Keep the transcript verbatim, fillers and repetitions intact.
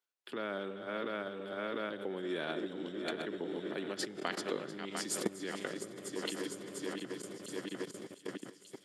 Claro, la, la, la comodidad, la comodidad que pongo, hay más impacto en mi existencia.